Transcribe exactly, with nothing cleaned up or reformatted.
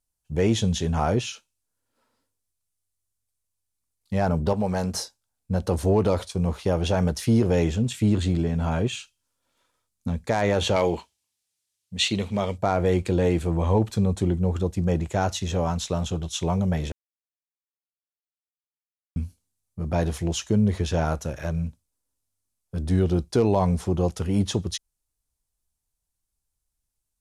wezens in huis. Ja, en op dat moment, net daarvoor dachten we nog, ja, we zijn met vier wezens, vier zielen in huis. Nou, Kaya zou misschien nog maar een paar weken leven. We hoopten natuurlijk nog dat die medicatie zou aanslaan, zodat ze langer mee zijn. We bij de verloskundige zaten en het duurde te lang voordat er iets op het